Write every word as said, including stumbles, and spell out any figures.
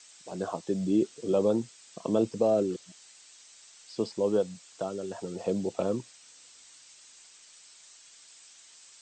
بعدين حطيت دقيق ولبن، عملت بقى الصوص الابيض بتاعنا اللي احنا بنحبه، فاهم؟